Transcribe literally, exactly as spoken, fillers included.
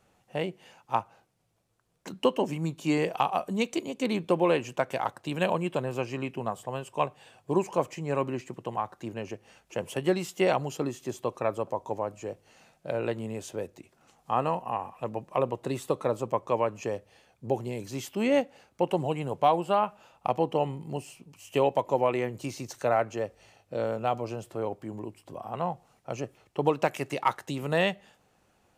Hej? A toto vymytie, a niekedy, niekedy to bolo že také aktívne, oni to nezažili tu na Slovensku, ale v Rusku a v Číne robili ešte potom aktívne, že čem sedeli ste a museli ste stokrát zopakovať, že Lenin je svätý. Áno, a, alebo, alebo tristokrát zopakovať, že Boh neexistuje, potom hodinu pauza a potom mus, ste opakovali len tisíckrát, že e, náboženstvo je opium ľudstva. Áno, takže to boli také tie aktívne.